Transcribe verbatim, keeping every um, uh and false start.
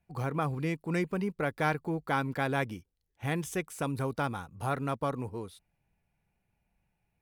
घरमा हुने कुनै पनि प्रकारको कामका लागि ह्यान्डसेक सम्झौतामा भर नपर्नुहोस्।